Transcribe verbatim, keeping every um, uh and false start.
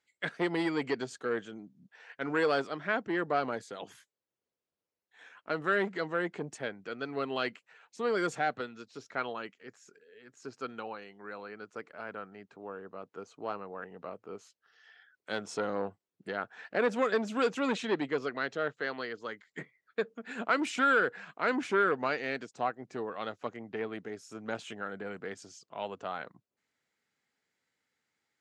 I immediately get discouraged and and realize I'm happier by myself. I'm very I'm very content. And then when like something like this happens, it's just kind of like it's it's just annoying, really. And it's like I don't need to worry about this. Why am I worrying about this? And so yeah, and it's and it's really it's really shitty because like my entire family is like. I'm sure I'm sure my aunt is talking to her on a fucking daily basis and messaging her on a daily basis all the time.